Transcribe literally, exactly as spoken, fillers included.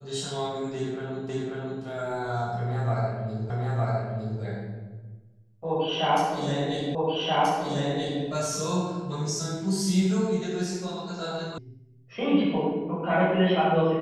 deixando um amigo dele para dele para para minha vaga, para minha para minha vaga, para meu lugar. Pô, que chato, Ele, velho. ele, Pô, que chato, ele, velho. ele me passou uma missão impossível e depois reclamou que eu tava demorando. Sim, tipo, o cara ter deixado você